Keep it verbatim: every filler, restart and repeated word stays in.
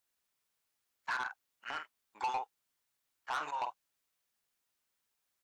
た、ん、ご、単語